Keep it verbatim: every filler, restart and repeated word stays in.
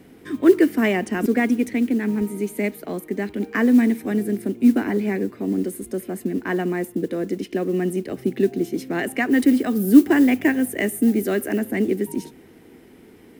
und gefeiert haben. Sogar die Getränkenamen haben sie sich selbst ausgedacht und alle meine Freunde sind von überall hergekommen und das ist das, was mir am allermeisten bedeutet. Ich glaube, man sieht auch, wie glücklich ich war. Es gab natürlich auch super leckeres Essen, wie soll es anders sein? Ihr wisst, ich